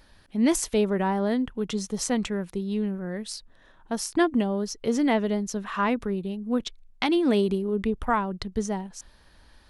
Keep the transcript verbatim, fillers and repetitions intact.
In this favored island, which is the center of the universe, a snub-nose is an evidence of high breeding which any lady would be proud to possess.